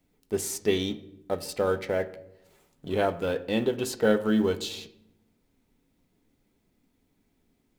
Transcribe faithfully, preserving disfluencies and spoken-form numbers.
the state of Star Trek. You have the end of Discovery, which